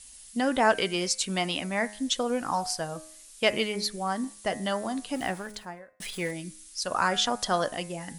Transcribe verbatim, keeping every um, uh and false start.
No doubt it is to many American children also, yet it is one that no one can ever tire of hearing, so I shall tell it again.